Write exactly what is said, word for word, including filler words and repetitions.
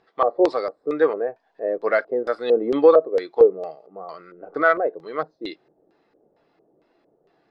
まあ、捜査が進んでもね、えー、これは検察による陰謀だとかいう声も、まあ、なくならないと思いますし、